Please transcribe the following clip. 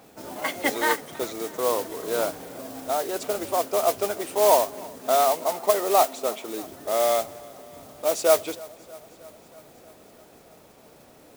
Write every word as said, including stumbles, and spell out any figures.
because, of the, because of the throw, but yeah. Uh, yeah, it's going to be fun. I've done, I've done it before. Uh, I'm, I'm quite relaxed, actually. Uh, let's say I've just...